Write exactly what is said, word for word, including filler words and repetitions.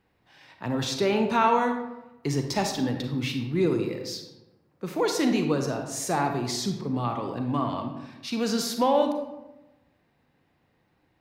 And her staying power is a testament to who she really is. Before Cindy was a savvy supermodel and mom, she was a small